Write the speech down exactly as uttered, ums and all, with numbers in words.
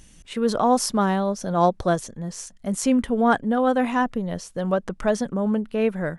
She was all smiles and all pleasantness, and seemed to want no other happiness than what the present moment gave her.